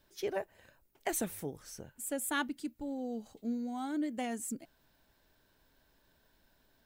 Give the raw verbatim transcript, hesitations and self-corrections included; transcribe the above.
tira essa força. Você sabe que por um ano e dez...